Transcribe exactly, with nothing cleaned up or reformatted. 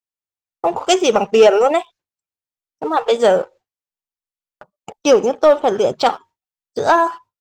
Không có cái gì bằng tiền luôn ấy. Nhưng mà bây giờ, kiểu như, tôi phải lựa chọn giữa